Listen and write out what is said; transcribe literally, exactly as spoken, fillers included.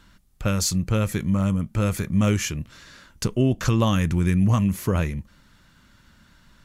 person, perfect moment, perfect motion to all collide within one frame.